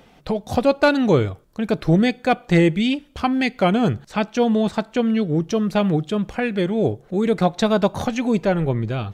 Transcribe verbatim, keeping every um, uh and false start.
더 커졌다는 거예요. 그러니까 도매값 대비 판매가는 사 점 오, 사 점 육, 오 점 삼, 오 점 팔 배로 오히려 격차가 더 커지고 있다는 겁니다.